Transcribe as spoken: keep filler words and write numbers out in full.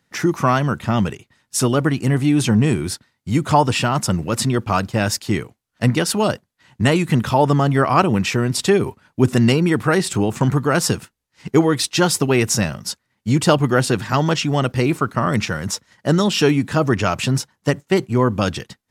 True crime or comedy, celebrity interviews or news, you call the shots on what's in your podcast queue. And guess what? Now you can call them on your auto insurance too with the Name Your Price tool from Progressive. It works just the way it sounds. You tell Progressive how much you want to pay for car insurance, and they'll show you coverage options that fit your budget.